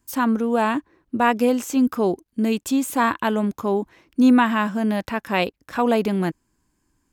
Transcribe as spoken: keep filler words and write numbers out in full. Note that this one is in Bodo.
सामरुआ बाघेल सिंहखौ नैथि शाह आलमखौ निमाहा होनो थाखाय खावलायदोंमोन।